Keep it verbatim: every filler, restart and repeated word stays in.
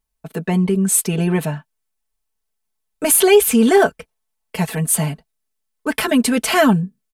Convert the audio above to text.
of the bending, steely river. "Miss Lacey, look," Catherine said. "We're coming to a town,